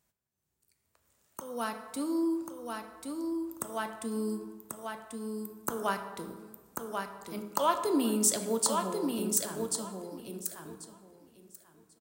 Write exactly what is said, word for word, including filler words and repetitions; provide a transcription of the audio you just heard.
Watu, watu, watu, watu, watu, watu. And watu means a water hole. Means a water hole.